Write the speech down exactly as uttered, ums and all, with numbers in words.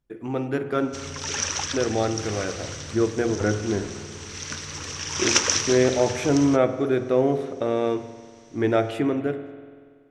मंदिर का निर्माण करवाया था जो अपने भारत में। इसमें ऑप्शन मैं आपको देता हूँ मीनाक्षी मंदिर,